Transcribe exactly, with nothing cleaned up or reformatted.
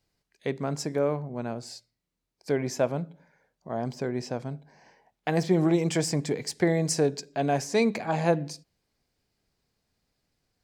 eight months ago when I was thirty-seven, or I am thirty-seven. And it's been really interesting to experience it. And I think I had